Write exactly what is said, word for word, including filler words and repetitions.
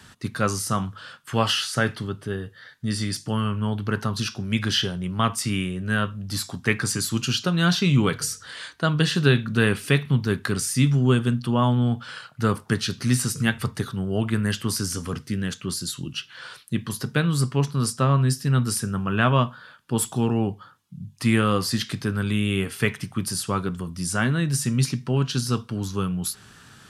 Ти каза сам, флаш сайтовете, ние си ги спомняме много добре, там всичко мигаше, анимации, една дискотека се случваше, там нямаше ю екс. Там беше да е, да е ефектно, да е красиво, евентуално да впечатли с някаква технология, нещо да се завърти, нещо да се случи. И постепенно започна да става наистина да се намалява по-скоро тия всичките, нали, ефекти, които се слагат в дизайна и да се мисли повече за ползваемост.